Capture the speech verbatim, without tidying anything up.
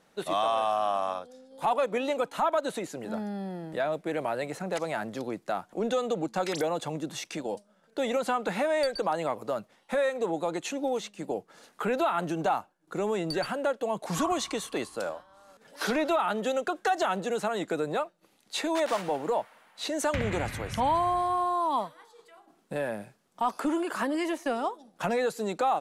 수 있다고 아... 했습니다. 과거에 밀린 걸 다 받을 수 있습니다. 음... 양육비를 만약에 상대방이 안 주고 있다. 운전도 못하게 면허 정지도 시키고 또 이런 사람도 해외여행도 많이 가거든. 해외여행도 못 가게 출국시키고 그래도 안 준다. 그러면 이제 한 달 동안 구속을 시킬 수도 있어요. 그래도 안 주는 끝까지 안 주는 사람이 있거든요. 최후의 방법으로 신상공개를 할 수가 있어요. 아, 네. 아 그런 게 가능해졌어요? 가능해졌으니까